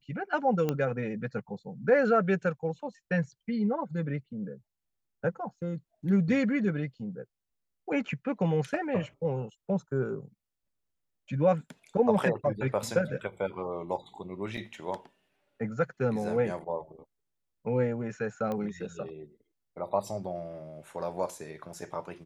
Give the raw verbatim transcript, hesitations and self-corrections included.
Breaking Bad avant de regarder Better Call Saul. Déjà, Better Call Saul, c'est un spin-off de Breaking Bad. D'accord? C'est le début de Breaking Bad. Oui, tu peux commencer, mais je pense, je pense que tu dois commencer Après, par il y a des Breaking personnes qui Bad. préfèrent euh, l'ordre chronologique, tu vois. Ils Exactement, aiment oui. bien voir euh, Oui, oui, c'est ça, oui, c'est ça. les- la façon dont faut la voir, c'est commencer par Breaking